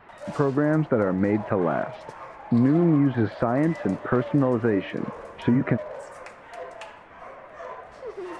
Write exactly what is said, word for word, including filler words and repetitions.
programs that are made to last. Noom uses science and personalization, so you can